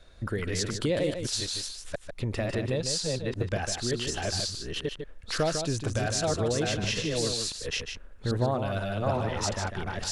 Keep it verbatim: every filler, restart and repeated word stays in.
greatest gifts, contentedness, and the best riches. Trust is the best relationship. Nirvana and all highest happiness.